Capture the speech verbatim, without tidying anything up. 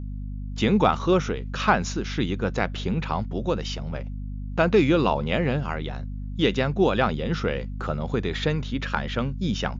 尽管喝水看似是一个再平常不过的行为，但对于老年人而言，夜间过量饮水可能会对身体产生意想